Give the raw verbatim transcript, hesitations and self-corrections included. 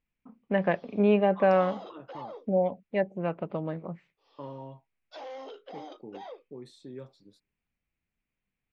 なんか、新潟はいはい。のやつだったと思います。ああ、結構美味しいやつです。